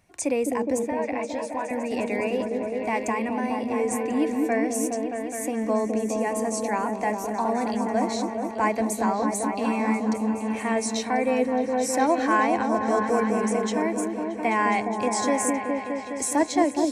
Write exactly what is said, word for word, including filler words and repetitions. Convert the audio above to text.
Today's episode, I just want to reiterate that Dynamite is the first single B T S has dropped that's all in English by themselves and has charted so high on the Billboard music charts that it's just such a